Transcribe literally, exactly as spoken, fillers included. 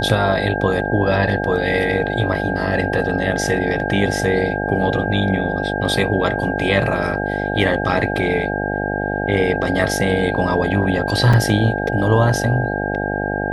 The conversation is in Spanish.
O sea, el poder jugar, el poder imaginar, entretenerse, divertirse con otros niños, no sé, jugar con tierra, ir al parque, eh, bañarse con agua lluvia, cosas así, no lo hacen